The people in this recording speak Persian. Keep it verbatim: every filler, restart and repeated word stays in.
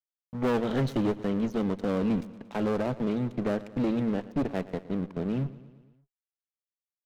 واقعا شگفت‌انگیز و متعالی است. علی‌رغم اینکه در طول این مسیر حرکت نمی‌کنیم